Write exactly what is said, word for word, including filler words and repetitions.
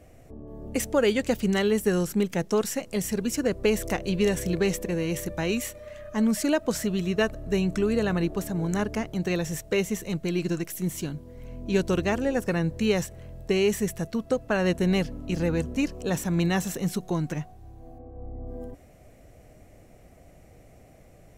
Es por ello que a finales de dos mil catorce, el Servicio de Pesca y Vida Silvestre de ese país anunció la posibilidad de incluir a la mariposa monarca entre las especies en peligro de extinción y otorgarle las garantías de ese estatuto para detener y revertir las amenazas en su contra.